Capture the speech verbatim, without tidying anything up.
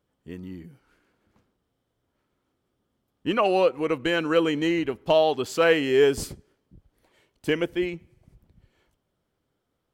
in you. You know what would have been really neat of Paul to say is, Timothy,